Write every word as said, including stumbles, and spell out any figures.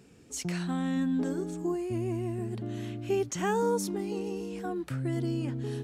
It's kind of weird. He tells me I'm pretty,